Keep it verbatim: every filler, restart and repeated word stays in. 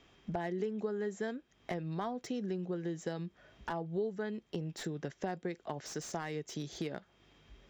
bilingualism and multilingualism are woven into the fabric of society here.